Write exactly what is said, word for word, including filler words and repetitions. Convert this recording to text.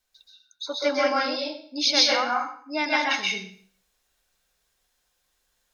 sans témoigner ni chagrin, ni amertume.